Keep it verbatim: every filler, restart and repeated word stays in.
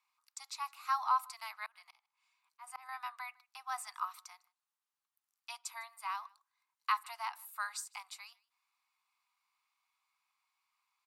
to check how often I wrote in it, as I remembered it wasn't often. It turns out, after that first entry,